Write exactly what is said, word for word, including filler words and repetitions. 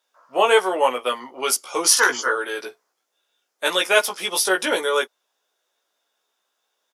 one every one of them was post-converted. Sure, sure. And, like, that's what people started doing. They're like,